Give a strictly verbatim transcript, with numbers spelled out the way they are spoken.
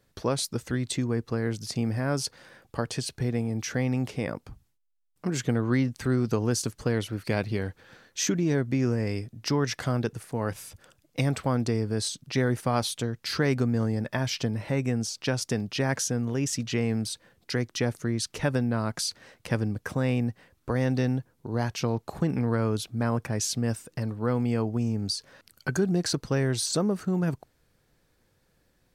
plus the three two-way players the team has participating in training camp. I'm just going to read through the list of players we've got here. Chudier Bile, George Condit the fourth, Antoine Davis, Jerry Foster, Trey Gomillion, Ashton Higgins, Justin Jackson, Lacey James, Drake Jeffries, Kevin Knox, Kevin McLean, Brandon, Rachel, Quentin Rose, Malachi Smith, and Romeo Weems. A good mix of players, some of whom have